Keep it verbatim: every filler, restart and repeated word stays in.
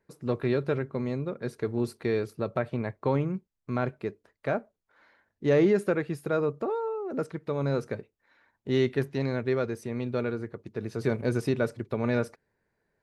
Lo que yo te recomiendo es que busques la página CoinMarketCap y ahí está registrado todas las criptomonedas que hay y que tienen arriba de cien mil dólares de capitalización, es decir, las criptomonedas